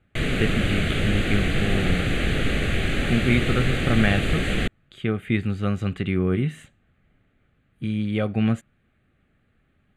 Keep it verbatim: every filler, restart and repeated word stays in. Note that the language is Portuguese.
decidi que eu vou cumprir todas as promessas que eu fiz nos anos anteriores e algumas